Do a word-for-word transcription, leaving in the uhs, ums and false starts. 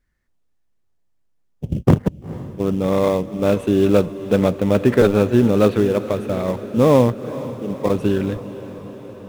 Pues no, así, las de matemáticas así no las hubiera pasado. No, imposible.